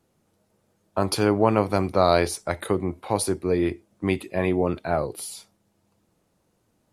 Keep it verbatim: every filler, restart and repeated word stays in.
Until one of them dies, I couldn't possibly meet anyone else.